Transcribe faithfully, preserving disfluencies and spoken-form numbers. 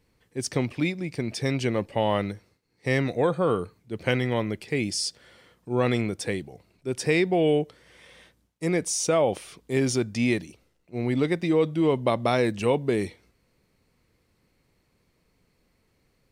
It's completely contingent upon him or her, depending on the case, running the table. The table in itself is a deity. When we look at the Odu of Baba Ejobe,